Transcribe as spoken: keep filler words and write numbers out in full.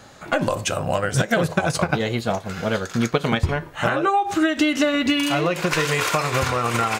I love John Waters. That guy was awesome. Yeah, he's awesome. Whatever. Can you put some ice in there? Hello, pretty lady. I like that they made fun of him on uh,